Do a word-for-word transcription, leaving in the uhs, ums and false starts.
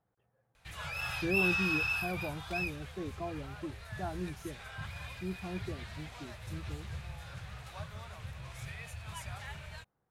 隋文帝开皇三年废高阳郡，下密县、西昌县直属青州。